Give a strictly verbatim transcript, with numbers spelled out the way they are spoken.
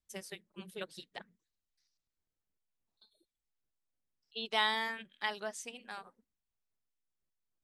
Entonces soy como flojita. Irán, algo así, no.